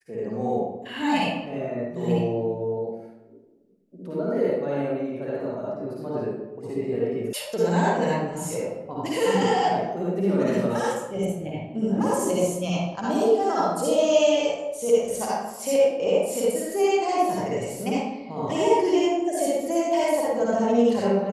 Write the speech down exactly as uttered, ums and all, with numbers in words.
けれども、はい。えっはい。と、と、なぜマイアミに行かれたのかっていうのを、ちょっとまず教えていただいていいですか？ちょっと長くなりますよ。あ、はい、はい。おぜひお願いします。まずですねうん、まずですね、アメリカの税せさせえ、節税対策ですね。はあ。早く言うと節税対策のためにカリフォル